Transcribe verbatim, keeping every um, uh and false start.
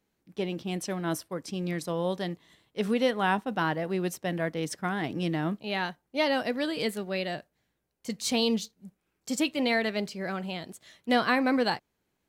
getting cancer when I was fourteen years old. And if we didn't laugh about it, we would spend our days crying, you know? Yeah. Yeah, no, it really is a way to to change, to take the narrative into your own hands. No, I remember that.